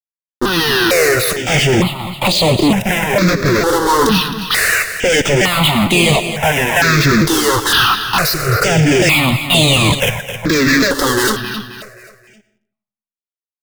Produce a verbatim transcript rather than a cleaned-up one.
Cambio